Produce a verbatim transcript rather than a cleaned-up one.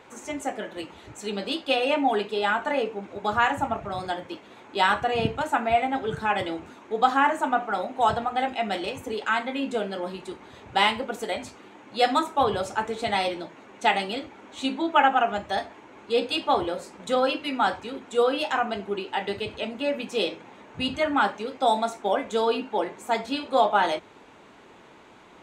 Assistant secretary Shrimati K A മോളിക്ക് യാത്രയയപ്പും ഉപഹാര സമർപ്പണവും നടത്തി. യാത്രയയപ്പ് സമ്മേളന ഉദ്ഘാടനവും ഉപഹാര സമർപ്പണവും Kothamangalam M L A Shri Antony John നിർവഹിച്ചു. ബാങ്ക് പ്രസിഡന്റ് എം എസ് പൗലോസ് അധ്യക്ഷനായിരുന്നു. ചടങ്ങിൽ Shibu Padapparambath, A T Paulose, Joy P Mathew, Joy Arambankudi, advocate M K Vijayan, Peter Mathew, Thomas Paul, Joy Paul, Sajeev Gopalan,